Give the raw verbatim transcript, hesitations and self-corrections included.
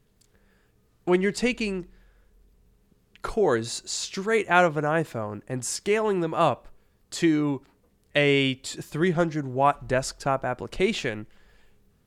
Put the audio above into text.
When you're taking cores straight out of an iPhone and scaling them up to a three hundred watt desktop application,